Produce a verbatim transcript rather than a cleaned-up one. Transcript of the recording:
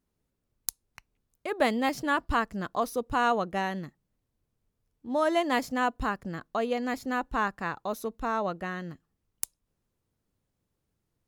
Iben National Park na ɔso paa wɔ Ghana. Mole National Park na ɔyɛ national park a ɔso paa wɔ Ghana.